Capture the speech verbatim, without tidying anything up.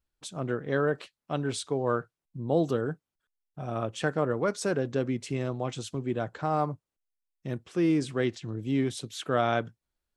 under Eric underscore Mulder. Uh, check out our website at W T M watch this movie dot com. And please rate and review, subscribe,